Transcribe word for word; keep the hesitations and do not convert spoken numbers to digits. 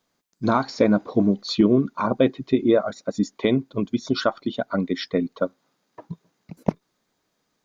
Nach seiner Promotion arbeitete er als Assistent und wissenschaftlicher Angestellter.